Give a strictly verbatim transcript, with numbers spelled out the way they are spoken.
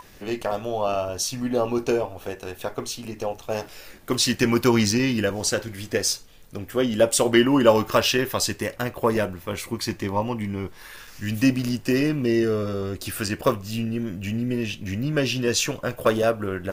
Il avait carrément à simuler un moteur en fait, à faire comme s'il était en train, comme s'il était motorisé, il avançait à toute vitesse. Donc tu vois, il absorbait l'eau, il la recrachait, enfin c'était incroyable. Enfin je trouve que c'était vraiment d'une, d'une débilité, mais euh, qui faisait preuve d'une, d'une, d'une imagination incroyable de la